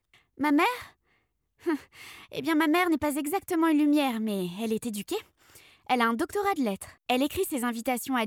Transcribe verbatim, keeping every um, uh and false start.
Ma mère ? Eh bien, ma mère n'est pas exactement une lumière, mais elle est éduquée. Elle a un doctorat de lettres. Elle écrit ses invitations à